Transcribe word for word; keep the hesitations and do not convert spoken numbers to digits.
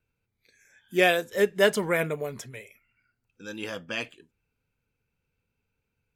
Yeah, it, it, that's a random one to me. And then you have back...